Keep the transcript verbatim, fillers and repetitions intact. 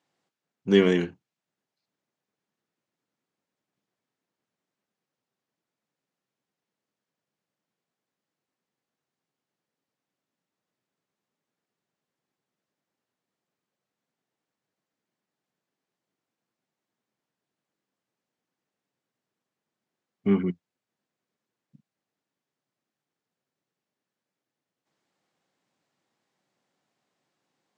Dime, dime. Ujú.